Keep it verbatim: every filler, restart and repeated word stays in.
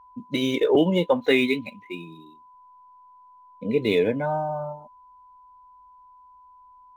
Đi uống với công ty chẳng hạn thì những cái điều đó nó